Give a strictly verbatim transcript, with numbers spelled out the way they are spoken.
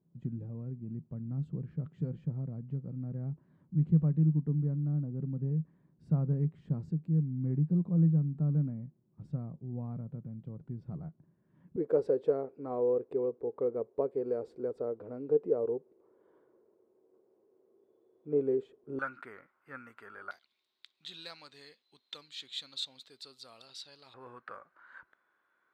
जिल्ह्यावर गेली पन्नास वर्ष अक्षरशः राज्य करणाऱ्या विखे पाटील कुटुंबियांना नगरमध्ये साधं एक शासकीय मेडिकल कॉलेज आणता आलं नाही असा वार आता त्यांच्यावरती झाला आहे. विकासाच्या नावावर केवळ पोकळ गप्पा केल्या असल्याचा घणाघाती आरोप निलेश लंके यांनी केलेला आहे. जिल्ह्यामध्ये उत्तम शिक्षण संस्थेचं जाळं असायला हवं होतं,